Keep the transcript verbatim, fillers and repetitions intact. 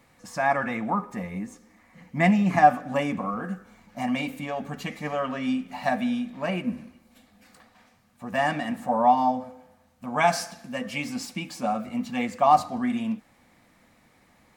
Saturday workdays, many have labored and may feel particularly heavy laden. For them and for all, the rest that Jesus speaks of in today's gospel reading